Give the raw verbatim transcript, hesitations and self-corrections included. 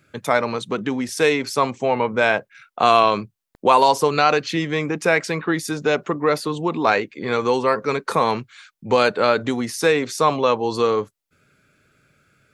entitlements, but do we save some form of that um, while also not achieving the tax increases that progressives would like? You know, those aren't going to come, but uh, do we save some levels of